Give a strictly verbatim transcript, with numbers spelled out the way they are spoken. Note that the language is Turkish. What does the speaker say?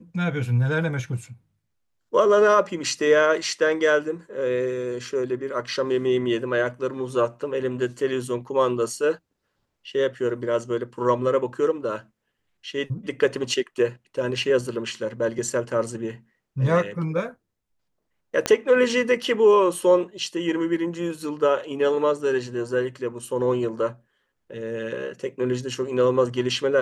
Ne yapıyorsun? Nelerle meşgulsün? Vallahi ne yapayım işte ya işten geldim. Ee, şöyle bir akşam yemeğimi yedim. Ayaklarımı uzattım. Elimde televizyon kumandası. Şey yapıyorum biraz böyle programlara bakıyorum da. Şey dikkatimi çekti. Bir tane şey hazırlamışlar. Belgesel tarzı bir. Ne e, hakkında? Ya teknolojideki bu son işte yirmi birinci yüzyılda inanılmaz derecede özellikle bu son on yılda e, teknolojide çok inanılmaz gelişmeler